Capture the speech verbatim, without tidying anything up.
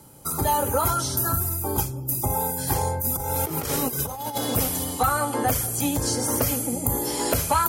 در прошлом фантастический.